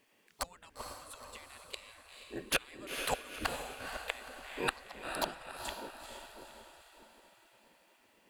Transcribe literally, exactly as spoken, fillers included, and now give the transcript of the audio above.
ఎక్కువ డబ్బులు వసూలు చేయడానికి డ్రైవర్ తోడుగా ఉంటే నాకు కొంచెం